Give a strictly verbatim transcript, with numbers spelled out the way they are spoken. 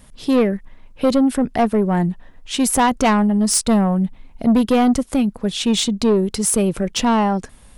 Here, hidden from everyone, she sat down on a stone and began to think what she should do to save her child.